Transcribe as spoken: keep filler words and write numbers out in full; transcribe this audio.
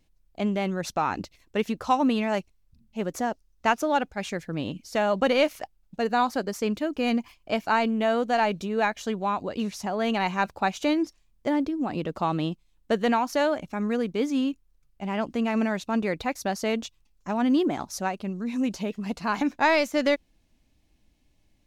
and then respond. But if you call me and you're like, hey, what's up? That's a lot of pressure for me. So, but if, but then also at the same token, if I know that I do actually want what you're selling and I have questions, then I do want you to call me. But then also, if I'm really busy and I don't think I'm going to respond to your text message, I want an email so I can really take my time. All right. So there.